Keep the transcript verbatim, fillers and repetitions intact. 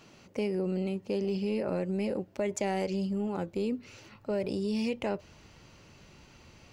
घूमने के लिए और मैं ऊपर जा रही हूँ अभी। और ये है टॉप